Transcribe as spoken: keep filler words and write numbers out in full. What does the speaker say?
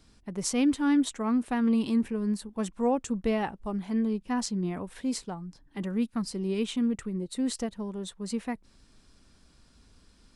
At the same time, strong family influence was brought to bear upon Henry Casimir of Friesland, and a reconciliation between the two stadholders was effected.